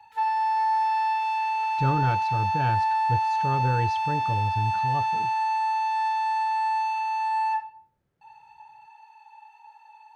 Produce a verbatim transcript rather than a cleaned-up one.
Donuts are best with strawberry sprinkles and coffee.